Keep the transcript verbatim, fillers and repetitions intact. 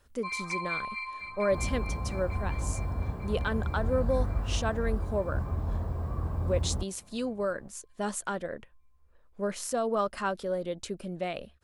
to deny or attempt to repress the unutterable, shuddering horror which these few words, thus uttered, were so well calculated to convey.